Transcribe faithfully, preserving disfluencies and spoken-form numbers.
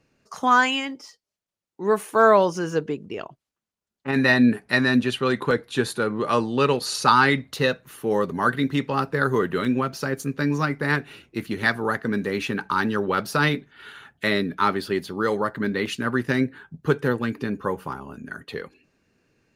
client referrals is a big deal. And then, and then just really quick, just a, a little side tip for the marketing people out there who are doing websites and things like that. If you have a recommendation on your website, and obviously it's a real recommendation, everything, put their LinkedIn profile in there too.